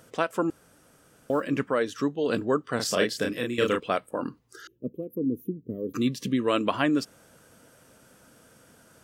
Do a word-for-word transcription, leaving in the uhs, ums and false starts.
platform more enterprise Drupal and WordPress sites than any other platform. A platform with superpowers needs to be run behind the